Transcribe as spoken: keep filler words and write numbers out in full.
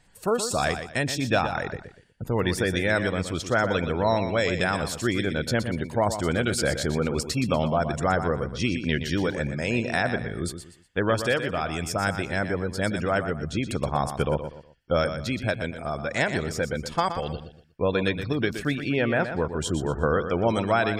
first sight, and she died. Authorities say the ambulance was traveling the wrong way down a street and attempting to cross to an intersection when it was T-boned by the driver of a Jeep near Jewett and Main Avenues. They rushed everybody inside the ambulance and the driver of the Jeep to the hospital. The Jeep had been, uh, the ambulance had been toppled. Well, it included three E M S workers who were hurt. The woman riding